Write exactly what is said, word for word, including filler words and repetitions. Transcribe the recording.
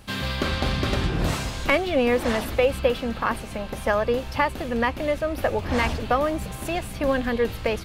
Engineers in the Space Station Processing Facility tested the mechanisms that will connect Boeing's C S two one hundred spacecraft